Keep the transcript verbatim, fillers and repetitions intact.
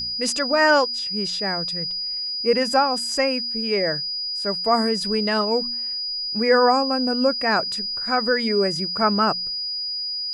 "Mister Welch," he shouted, "it is all safe here, so far as we know. We are all on the lookout to cover you as you come up."